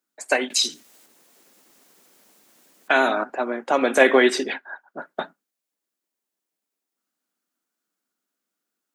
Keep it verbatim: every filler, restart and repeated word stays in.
在一起。啊，他们他们在过一起。